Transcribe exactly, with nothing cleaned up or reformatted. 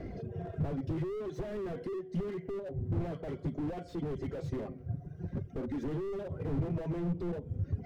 adquirió ya en aquel tiempo una particular significación, porque llegó en un momento